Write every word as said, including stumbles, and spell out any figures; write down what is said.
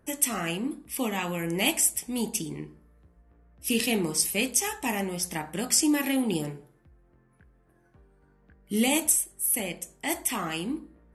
the time for our next meeting. Fijemos fecha para nuestra próxima reunión. Let's set a time